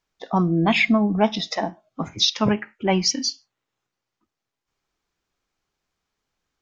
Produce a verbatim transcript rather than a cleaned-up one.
on the National Register of Historic Places.